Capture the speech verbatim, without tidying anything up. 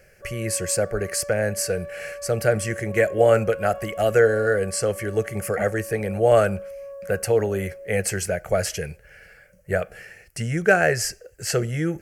piece or separate expense, and sometimes you can get one but not the other. And so if you're looking for everything in one, that totally answers that question. Yep. Do you guys, so you